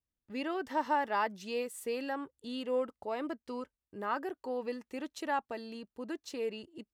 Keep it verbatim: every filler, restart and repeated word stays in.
विरोधः राज्ये सेलम्, ईरोड्, कोयम्बत्तूर्, नागर्कोविल्, तिरुचिरापल्ली, पुदुच्चेरी